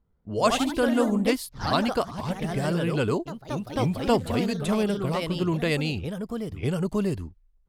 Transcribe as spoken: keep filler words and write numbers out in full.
వాషింగ్టన్లో ఉండే స్థానిక ఆర్ట్ గ్యాలరీలలో ఇంత వైవిధ్యమైన కళాకృతులు ఉంటాయని నేను అనుకోలేదు.